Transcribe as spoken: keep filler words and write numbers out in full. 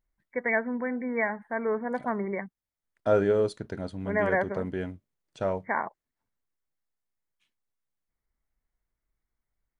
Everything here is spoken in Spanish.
Que tengas un buen día. Saludos a la familia. Adiós, que tengas un buen Un día tú abrazo. también. Chao. Chao.